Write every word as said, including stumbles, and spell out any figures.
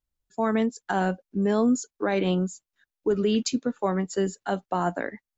performance of Milne's writings would lead to performances of Bother.